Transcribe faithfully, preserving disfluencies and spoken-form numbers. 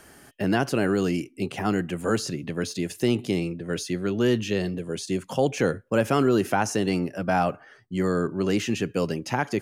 And that's when I really encountered diversity, diversity of thinking, diversity of religion, diversity of culture. What I found really fascinating about your relationship building tactics